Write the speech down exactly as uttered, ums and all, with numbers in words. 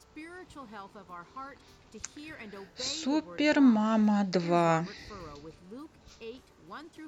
Супер Мама два.